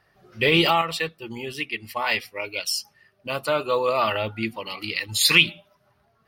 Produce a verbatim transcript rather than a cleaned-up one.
They are set to music in five ragas: Nata, Gaula, Arabi, Varali and Sri.